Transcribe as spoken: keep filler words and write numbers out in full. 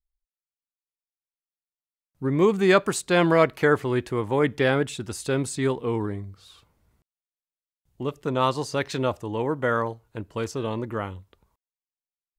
Remove the upper stem rod carefully to avoid damage to the stem seal O-rings. Lift the nozzle section off the lower barrel and place it on the ground.